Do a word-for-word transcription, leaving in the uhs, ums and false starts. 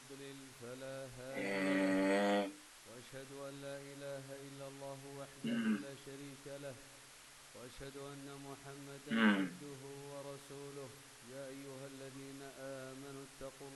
فلا هادي وأشهد أن لا إله إلا الله وحده لا شريك له وأشهد أن محمدا عبده ورسوله يا أيها الذين آمنوا اتقوا